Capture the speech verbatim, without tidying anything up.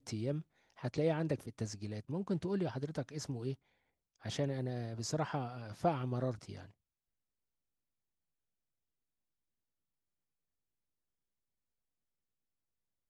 ايام هتلاقيه عندك في التسجيلات. ممكن تقول لي حضرتك اسمه ايه؟ عشان انا بصراحة فاقع مرارتي يعني.